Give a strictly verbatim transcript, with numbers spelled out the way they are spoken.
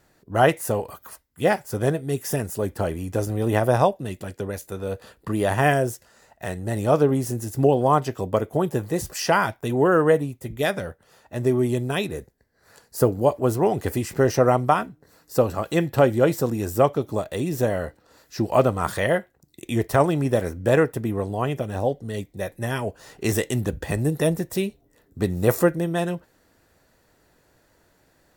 Right? So, yeah, so then it makes sense, like Toiv. He doesn't really have a helpmate like the rest of the Bria has, and many other reasons. It's more logical. But according to this shot, they were already together, and they were united. So what was wrong? Kafish Pirsha Ramban. So, Im Toiv Yoisali Ezokuk La'ezer Shu Adam Acher. You're telling me that it's better to be reliant on a helpmate that now is an independent entity? Benifrit Mimenu?